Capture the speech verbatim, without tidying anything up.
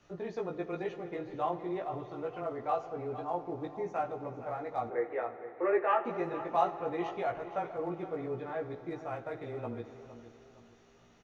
मंत्री से मध्य प्रदेश में खेल सुधारों के लिए अधोसंरचना विकास परियोजनाओं को वित्तीय सहायता उपलब्ध कराने का आग्रह किया। उन्होंने कहा कि केंद्र के पास प्रदेश की अठहत्तर करोड़ की परियोजनाएं वित्तीय सहायता के लिए लंबित